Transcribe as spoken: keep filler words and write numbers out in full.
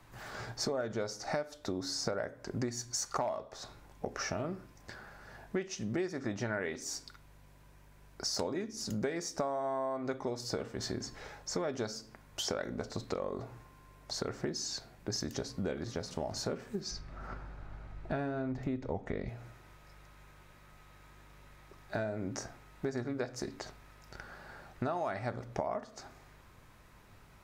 So I just have to select this sculpt option, which basically generates solids based on the closed surfaces. So I just select the total surface. This is just there is just one surface, and hit OK. And basically that's it. Now I have a part